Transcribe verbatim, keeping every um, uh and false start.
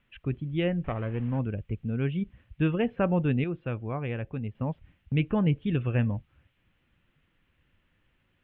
quotidienne par l'avènement de la technologie devrait s'abandonner au savoir et à la connaissance, mais qu'en est-il vraiment?